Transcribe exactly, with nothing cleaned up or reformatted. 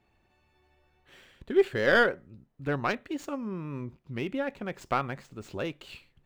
To be fair, there might be some... Maybe I can expand next to this lake.